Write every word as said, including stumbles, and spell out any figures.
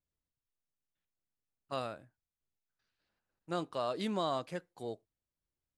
はい。なんか今結構